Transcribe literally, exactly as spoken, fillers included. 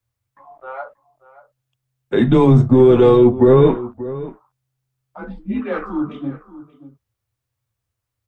Hey, know what's going on, bro? I just did that to a nigga.